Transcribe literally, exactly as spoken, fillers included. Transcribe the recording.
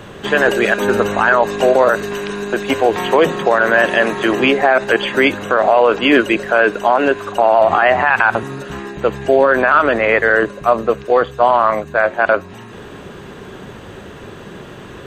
As we enter the Final Four, the People's Choice Tournament, and do we have a treat for all of you, because on this call I have the four nominators of the four songs that have